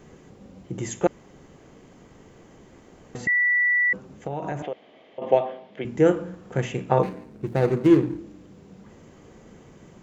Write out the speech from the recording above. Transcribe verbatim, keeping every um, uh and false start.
He described four efforts to avoid retail crashing out without a deal.